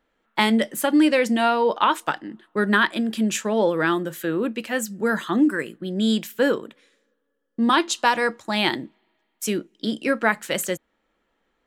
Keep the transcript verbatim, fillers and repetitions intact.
And suddenly there's no off button. We're not in control around the food because we're hungry. We need food. Much better plan to eat your breakfast as